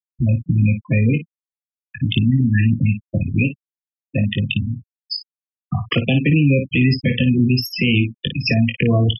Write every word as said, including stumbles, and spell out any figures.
like make private, continue, nine make private, then continue. After configuring, your previous pattern will be saved seventy-two hours